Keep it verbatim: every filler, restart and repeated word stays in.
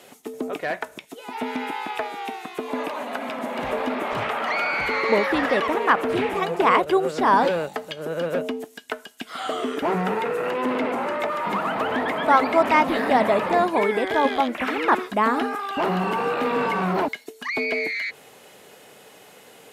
Okay. Bộ phim về cá mập khiến khán giả run sợ. Còn cô ta thì chờ đợi cơ hội để câu con cá mập đó.